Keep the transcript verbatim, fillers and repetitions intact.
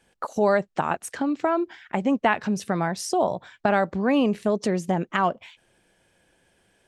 core thoughts come from, I think that comes from our soul, but our brain filters them out.